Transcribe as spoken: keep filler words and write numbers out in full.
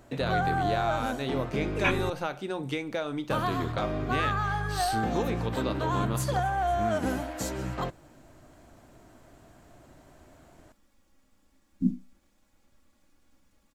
てあげてる。いやーね、要は限界の先の限界を見たというかね、すごいことだと思いますよ。うん